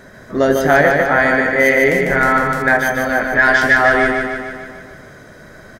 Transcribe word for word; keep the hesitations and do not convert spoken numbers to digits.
Blood type, I am A. Um, national, nationality,